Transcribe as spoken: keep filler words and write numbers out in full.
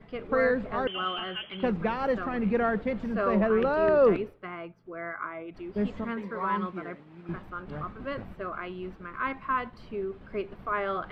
prayers are, as well as because God is trying to get our attention and so say hello. I do dice bags where I do There's heat transfer vinyl that I press on top of it. So I use my iPad to create the file